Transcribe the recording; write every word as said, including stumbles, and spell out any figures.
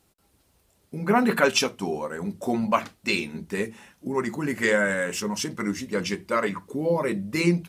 Un grande calciatore, un combattente, uno di quelli che eh, sono sempre riusciti a gettare il cuore dentro